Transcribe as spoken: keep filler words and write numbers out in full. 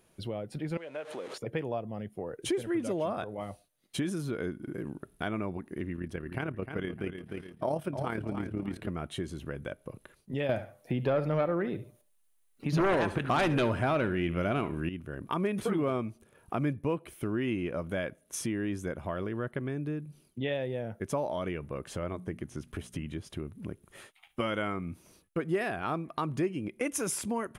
as well. It's, it's going to be on Netflix. They paid a lot of money for it. It's Cheese reads a lot. For a while. Cheese is, uh, I don't know if he reads every kind of book, kind but of book, it, they, they, they, oftentimes when these movies come out, Chiz has read that book. Yeah, he does know how to read. He's no, I know how to read, but I don't read very much. I'm into, um, I'm in book three of that series that Harley recommended. Yeah, yeah. It's all audiobooks, so I don't think it's as prestigious to, like, but, um, but yeah, I'm, I'm digging it. It's a smart